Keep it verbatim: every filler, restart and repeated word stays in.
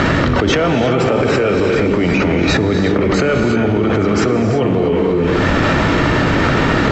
Хоча може статися зовсім по-іншому. І сьогодні про це будемо говорити з Василем Горбаловим.